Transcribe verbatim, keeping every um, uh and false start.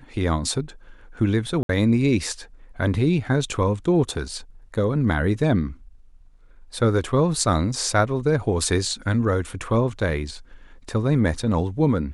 he answered, who lives away in the east, and he has twelve daughters. Go and marry them. So the twelve sons saddled their horses and rode for twelve days, till they met an old woman,